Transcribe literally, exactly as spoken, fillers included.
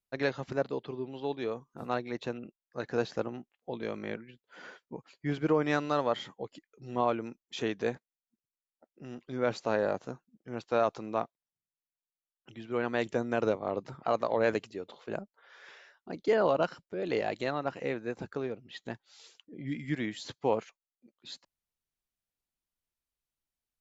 nargile kafelerde oturduğumuz oluyor. Yani nargile içen arkadaşlarım oluyor mevcut. Bu yüz bir oynayanlar var. O ki- malum şeyde ım, üniversite hayatı. Üniversite hayatında yüz bir oynamaya gidenler de vardı. Arada oraya da gidiyorduk falan. Ama genel olarak böyle ya. Genel olarak evde takılıyorum işte. Y- yürüyüş, spor, işte